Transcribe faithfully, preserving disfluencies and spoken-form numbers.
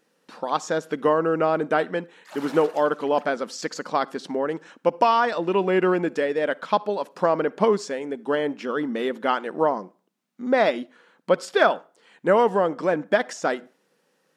process the Garner non-indictment. There was no article up as of six o'clock this morning, but by a little later in the day, they had a couple of prominent posts saying the grand jury may have gotten it wrong. May, but still. Now over on Glenn Beck's site,